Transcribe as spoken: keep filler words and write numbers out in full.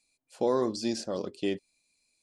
Four of these are located